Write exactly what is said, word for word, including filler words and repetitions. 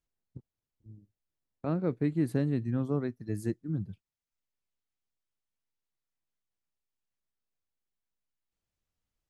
Kanka peki sence dinozor eti lezzetli midir?